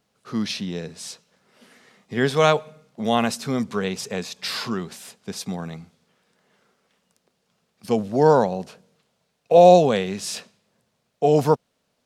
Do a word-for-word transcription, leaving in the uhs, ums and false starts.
who she is. Here's what I want us to embrace as truth this morning. The world always over